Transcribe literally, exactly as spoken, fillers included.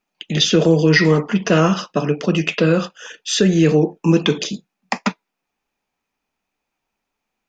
Ils seront rejoints plus tard par le producteur Soichiro Motoki.